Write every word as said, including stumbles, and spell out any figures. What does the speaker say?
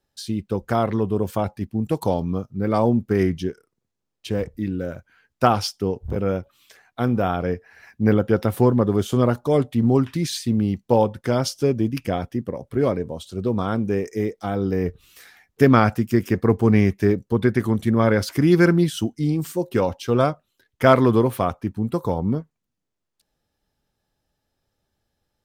sito carlo dorofatti punto com, nella home page c'è il tasto per andare nella piattaforma dove sono raccolti moltissimi podcast dedicati proprio alle vostre domande e alle tematiche che proponete. Potete continuare a scrivermi su info chiocciola carlo dorofatti punto com